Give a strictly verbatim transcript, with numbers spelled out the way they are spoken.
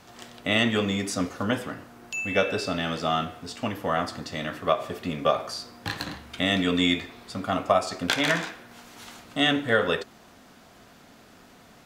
And you'll need some permethrin. We got this on Amazon, this twenty-four ounce container, for about fifteen bucks. And you'll need some kind of plastic container and a pair of latex.